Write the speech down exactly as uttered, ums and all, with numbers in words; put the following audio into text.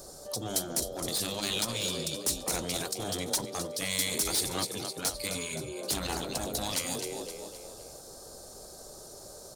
como por ese duelo, y para mí era como muy importante hacer una película que, que hablara un poco de